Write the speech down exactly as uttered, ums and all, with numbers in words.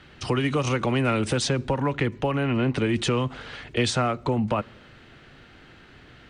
Jurídicos recomiendan el cese, por lo que ponen en entredicho esa compatibilidad.